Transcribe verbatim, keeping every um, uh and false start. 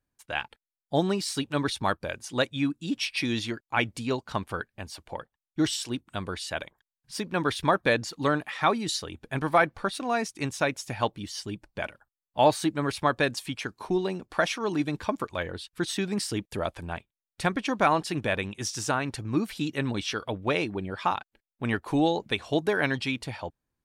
that. Only Sleep Number smart beds let you each choose your ideal comfort and support, your Sleep Number setting. Sleep Number smart beds learn how you sleep and provide personalized insights to help you sleep better. All Sleep Number smart beds feature cooling, pressure-relieving comfort layers for soothing sleep throughout the night. Temperature-balancing bedding is designed to move heat and moisture away when you're hot. When you're cool, they hold their energy to help.